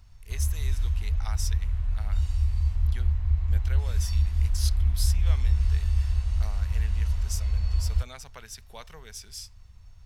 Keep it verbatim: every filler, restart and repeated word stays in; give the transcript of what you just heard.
Este es lo que hace, uh, yo me atrevo a decir, exclusivamente uh, en el Viejo Testamento. Satanás aparece cuatro veces